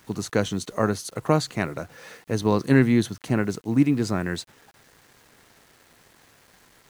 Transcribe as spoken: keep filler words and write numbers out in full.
discussions to artists across Canada, as well as interviews with Canada's leading designers